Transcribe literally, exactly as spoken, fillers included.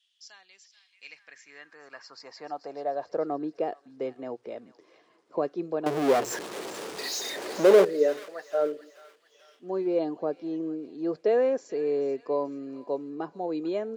Él es presidente de la Asociación Hotelera Gastronómica de Neuquén. Joaquín, buenos días. Buenos días, ¿cómo están? Muy bien, Joaquín. ¿Y ustedes eh, con, con más movimiento